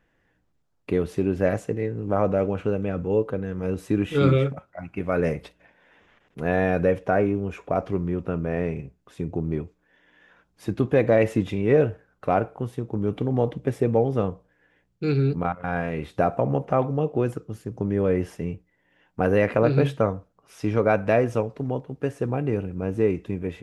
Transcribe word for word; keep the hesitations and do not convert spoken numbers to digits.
Porque o Sirius S ele vai rodar algumas coisas da minha boca, né? Mas o Sirius X, Aham. a equivalente, é, deve estar aí uns quatro mil também, cinco mil. Se tu pegar esse dinheiro, claro que com cinco mil tu não monta um P C bonzão. Uhum. Mas dá pra montar alguma coisa com cinco mil aí sim. Mas aí é aquela Uhum. questão. Se jogar dez, tu monta um P C maneiro. Mas e aí, tu